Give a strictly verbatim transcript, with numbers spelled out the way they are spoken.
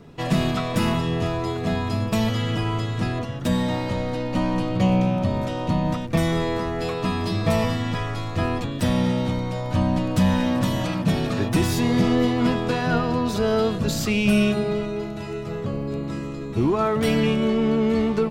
The dissonant bells of the sea, who are ringing